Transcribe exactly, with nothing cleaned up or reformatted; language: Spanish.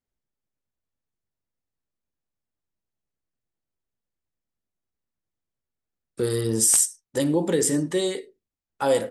Pues tengo presente, a ver,